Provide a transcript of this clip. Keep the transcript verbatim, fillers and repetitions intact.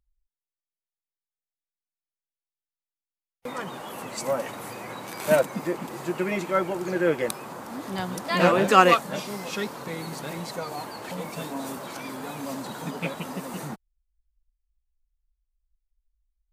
Right. Now, do, do, do we need to go what we're going to do again? No. No, no we've got it. Shake these, these go up, point take one, and the young ones will come back.